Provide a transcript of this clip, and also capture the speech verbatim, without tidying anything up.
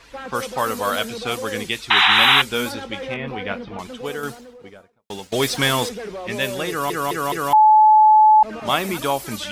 first part of our episode. We're going to get to as many of those as we can. We got some on Twitter. We got a couple of voicemails. And then later on, later on, later on Miami Dolphins